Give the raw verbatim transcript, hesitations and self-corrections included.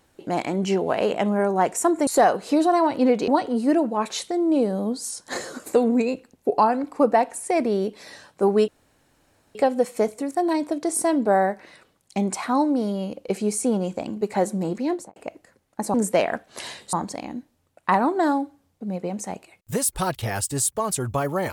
and joy. And we were like, something. So here's what I want you to do. I want you to watch the news the week on Quebec City, the week of the fifth through the ninth of December, and tell me if you see anything, because maybe I'm psychic. That's all there. That's all I'm saying. I don't know, but maybe I'm psychic. This podcast is sponsored by Ram.